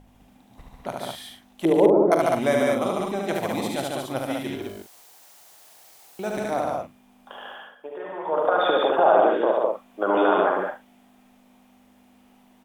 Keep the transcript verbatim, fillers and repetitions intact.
Και όταν κάποιοι λένε, να και να διαφωνήσει και να σκοτώσει να φύγει. Λέτε κάτι. Γιατί έχουμε χορτάσει από εσά, γι' αυτό να μιλάμε.